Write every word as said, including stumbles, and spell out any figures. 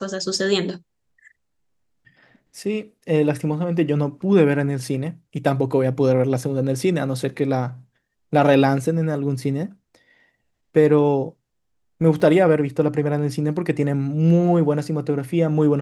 cosas sucediendo. Sí, eh, lastimosamente yo no pude ver en el cine y tampoco voy a poder ver la segunda en el cine, a no ser que la, la relancen en algún cine. Pero me gustaría haber visto la primera en el cine porque tiene muy buena cinematografía, muy buenos